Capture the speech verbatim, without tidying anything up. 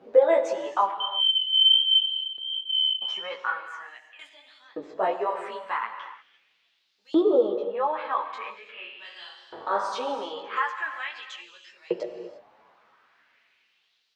ability of accurate answer is enhanced by your feedback. We need your help to indicate whether Ask Jamie has provided you a correct